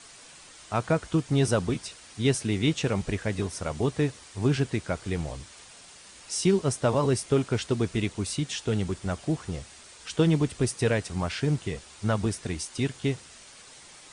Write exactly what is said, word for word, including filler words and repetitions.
А как тут не забыть, если вечером приходил с работы, выжатый как лимон. Сил оставалось только, чтобы перекусить что-нибудь на кухне, что-нибудь постирать в машинке, на быстрой стирке.